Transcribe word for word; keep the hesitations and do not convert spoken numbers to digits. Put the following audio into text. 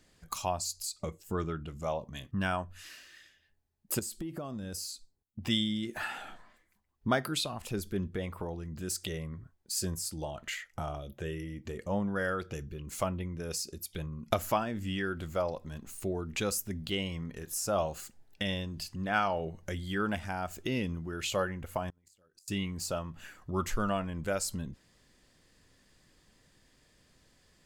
costs of further development. Now, to speak on this, the Microsoft has been bankrolling this game since launch. Uh, they they own Rare. They've been funding this. It's been a five-year development for just the game itself. And now, a year and a half in, we're starting to finally start seeing some return on investment.